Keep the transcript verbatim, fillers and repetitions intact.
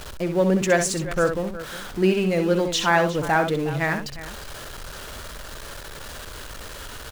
A woman dressed in purple, leading a little child without any hat.